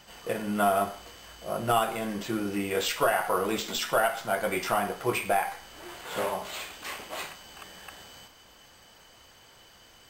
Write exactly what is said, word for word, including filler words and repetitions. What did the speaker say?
and uh, uh, not into the uh, scrap, or at least the scrap's not going to be trying to push back. So